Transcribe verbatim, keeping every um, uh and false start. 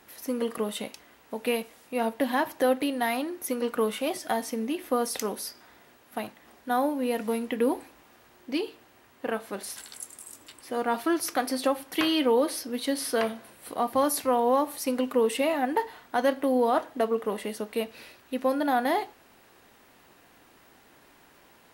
single crochet. Okay, you have to have thirty-nine single crochets as in the first rows. Fine. Now we are going to do the ruffles. So ruffles consist of three rows, which is uh, a first row of single crochet and other two are double crochets. Okay, இப்போ வந்து நான்